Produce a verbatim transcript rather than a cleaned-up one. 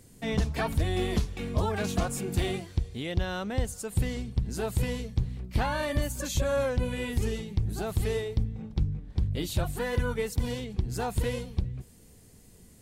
Einem Kaffee oder schwarzen Tee. Ihr Name ist Sophie, Sophie. Keine ist so schön wie sie, Sophie. Ich hoffe, du gehst nie, Sophie.